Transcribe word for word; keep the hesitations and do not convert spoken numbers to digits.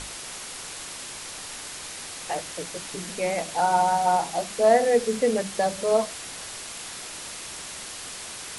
अच्छा तो ठीक है। आ, अगर जैसे मतलब